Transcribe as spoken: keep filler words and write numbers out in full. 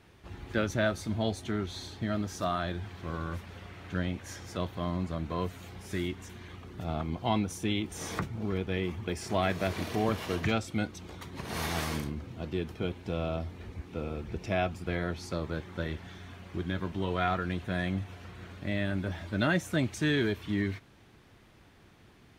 It does have some holsters here on the side for drinks, cell phones on both seats. Um, on the seats where they, they slide back and forth for adjustment, um, I did put uh, the, the tabs there so that they would never blow out or anything. And the nice thing too, if you